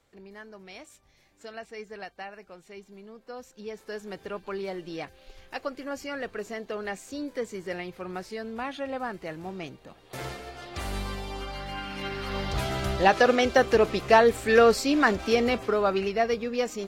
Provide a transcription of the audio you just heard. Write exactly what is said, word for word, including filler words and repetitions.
Terminando mes, son las seis de la tarde con seis minutos y esto es Metrópoli al Día. A continuación le presento una síntesis de la información más relevante al momento. La tormenta tropical Flossie mantiene probabilidad de lluvias